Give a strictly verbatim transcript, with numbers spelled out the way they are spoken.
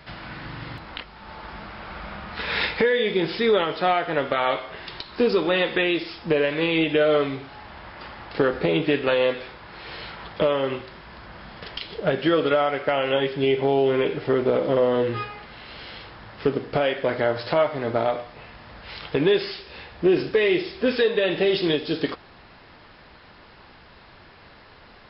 Here you can see what I'm talking about. This is a lamp base that I made um, for a painted lamp. Um, I drilled it out. I got a nice neat hole in it for the um, for the pipe, like I was talking about. And this this base, this indentation is just a